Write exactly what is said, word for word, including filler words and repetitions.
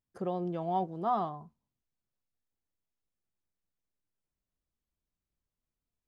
그런 영화구나.